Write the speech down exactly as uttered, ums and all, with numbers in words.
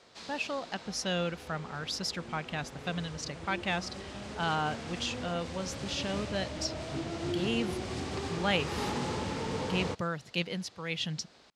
special episode from our sister podcast, the Feminine Mistake Podcast, uh, which uh, was the show that gave life, gave birth, gave inspiration to